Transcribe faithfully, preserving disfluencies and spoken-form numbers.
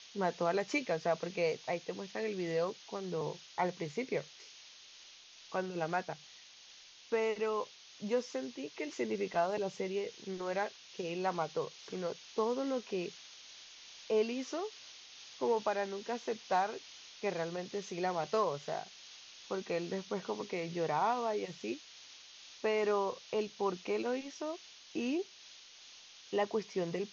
mató a la chica, o sea, porque ahí te muestran el video cuando, al principio, cuando la mata. Pero yo sentí que el significado de la serie no era que él la mató, sino todo lo que él hizo como para nunca aceptar que realmente sí la mató, o sea, porque él después como que lloraba y así, pero el por qué lo hizo y la cuestión del